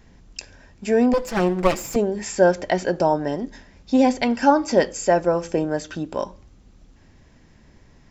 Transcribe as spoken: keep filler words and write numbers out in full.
During the time that Singh served as a doorman, he has encountered several famous people.